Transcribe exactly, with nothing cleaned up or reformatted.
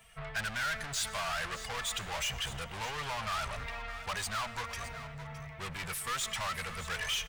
An American spy reports to Washington that Lower Long Island, what is now Brooklyn, will be the first target of the British.